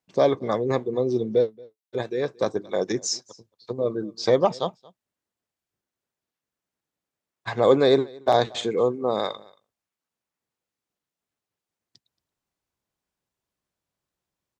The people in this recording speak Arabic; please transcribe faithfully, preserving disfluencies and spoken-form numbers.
بتاع اللي كنا عاملينها قبل ما انزل امبارح ديت بتاعت الديتس، وصلنا للسابع صح؟ احنا قلنا ايه العاشر؟ قلنا